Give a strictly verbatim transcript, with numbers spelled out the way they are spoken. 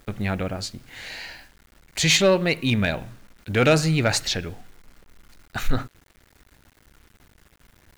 ta kniha dorazí. Přišel mi e-mail. Dorazí ve středu.